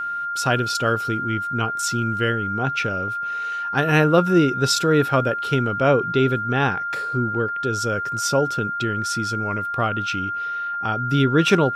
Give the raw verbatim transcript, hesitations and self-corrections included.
side of Starfleet we've not seen very much of. And I love the, the story of how that came about. David Mack, who worked as a consultant during season one of Prodigy, uh, the original